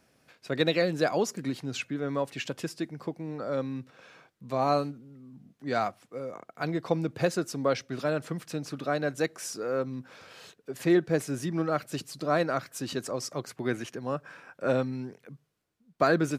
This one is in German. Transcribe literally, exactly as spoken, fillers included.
Es war generell ein sehr ausgeglichenes Spiel, wenn wir auf die Statistiken gucken. Ähm, waren ja äh, angekommene Pässe zum Beispiel dreihundertfünfzehn zu dreihundertsechs, ähm, Fehlpässe siebenundachtzig zu dreiundachtzig, jetzt aus Augsburger Sicht immer. Ähm, Ballbesitz